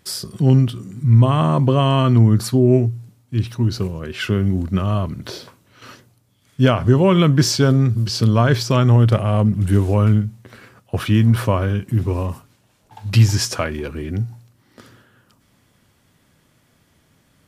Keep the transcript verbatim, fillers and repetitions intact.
und Mabra null zwei. Ich grüße euch. Schönen guten Abend. Ja, wir wollen ein bisschen, ein bisschen live sein heute Abend und wir wollen auf jeden Fall über dieses Teil hier reden.